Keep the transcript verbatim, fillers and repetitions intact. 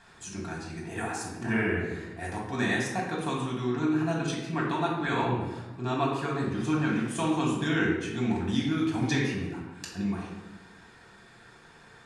수준까지 내려왔습니다. 네. 네, 덕분에 스타급 선수들은 하나둘씩 팀을 떠났고요. 그나마 키워낸 유소년, 육성 선수들 지금 뭐 리그 경쟁팀이나 아니면